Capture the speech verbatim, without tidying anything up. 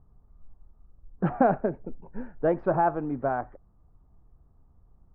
Thanks for having me back.